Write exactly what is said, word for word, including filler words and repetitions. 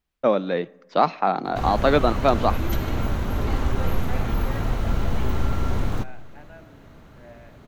ولا ايه؟ صح، انا اعتقد انا فاهم صح.